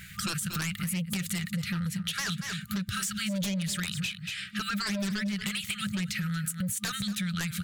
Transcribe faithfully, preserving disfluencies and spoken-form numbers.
classified as a gifted and talented child, but possibly in the genius range. However, I never did anything with my talents and stumbled through life